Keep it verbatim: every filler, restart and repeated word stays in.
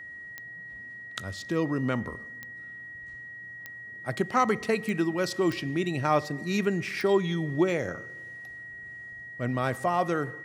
I still remember. I could probably take you to the West Goshen Meeting House and even show you where. When my father